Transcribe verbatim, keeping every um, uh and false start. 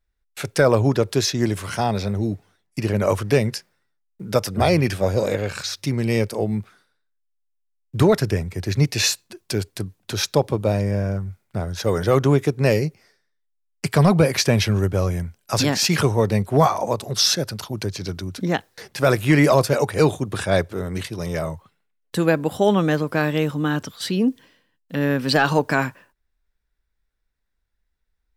vertellen hoe dat tussen jullie vergaan is en hoe iedereen erover denkt, dat het mij in ieder geval heel erg stimuleert om door te denken. Dus niet te, te, te, te stoppen bij, uh, nou zo en zo doe ik het. Nee, ik kan ook bij Extinction Rebellion. Als ja. ik Sigur hoor, denk wauw, wat ontzettend goed dat je dat doet. Ja. Terwijl ik jullie alle twee ook heel goed begrijp, uh, Michiel en jou. Toen wij begonnen met elkaar regelmatig zien, uh, we zagen elkaar